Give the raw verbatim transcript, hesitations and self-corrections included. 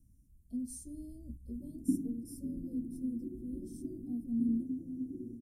Ensuing events also led to the creation of an